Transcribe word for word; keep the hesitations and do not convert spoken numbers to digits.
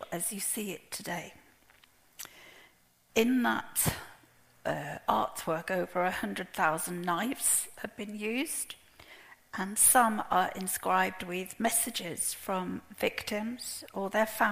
as you see it today. In that uh, artwork, over one hundred thousand knives have been used, and some are inscribed with messages from victims or their families.